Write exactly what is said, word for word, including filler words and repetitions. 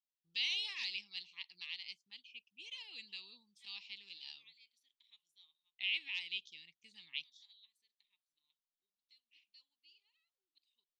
باين عليهم الح... معلقة ملح كبيرة وندوبهم لا سوا حلو لا عيب الأول. عليك صرت حافظاها. عيب عليكي، مركزة ما معاكي. شاء الله صرت حافظاها. وبتدوبيها وبتحطي